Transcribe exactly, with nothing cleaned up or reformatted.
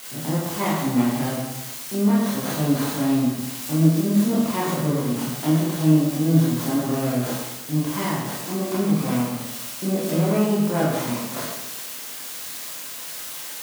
Without passing that up, you must reclaim flame, and the infinite capability of entertaining images unaware, in past and in the underground, in the area you broadcast.